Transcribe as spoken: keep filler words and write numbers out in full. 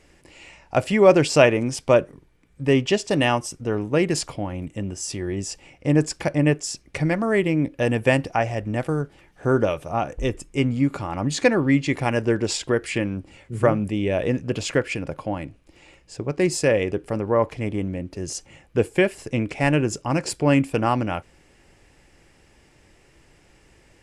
A few other sightings, but they just announced their latest coin in the series, and it's and it's commemorating an event I had never heard of. Uh, it's in Yukon. I'm just going to read you kind of their description mm-hmm. from the uh, in the description of the coin. So what they say that from the Royal Canadian Mint is the fifth in Canada's unexplained phenomena.